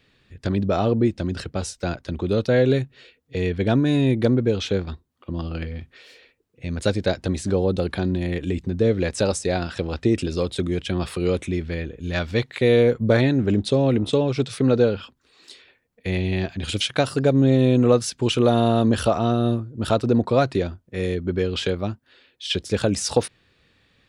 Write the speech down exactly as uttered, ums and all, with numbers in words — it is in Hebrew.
תמיד בארבי, תמיד חיפש את הנקודות האלה, וגם גם בבאר שבע. כלומר, מצאתי את המסגרות דרכן להתנדב, לייצר עשייה חברתית, לזהות סוגיות שהן מפריעות לי ולהיאבק בהן, ולמצוא למצוא שותפים לדרך. אני חושב שכך גם נולד הסיפור של המחאה, מחאת הדמוקרטיה בבאר שבע, שהצליחה לסחוף